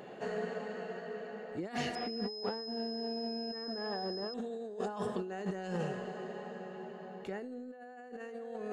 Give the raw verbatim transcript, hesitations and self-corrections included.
يحسب أن ماله أخلده كلا